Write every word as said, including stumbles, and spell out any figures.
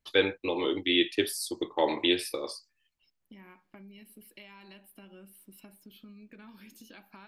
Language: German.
wenden, um irgendwie Tipps zu bekommen? Wie ist das? Ja, bei mir ist es eher Letzteres. Das hast du schon genau richtig erfasst.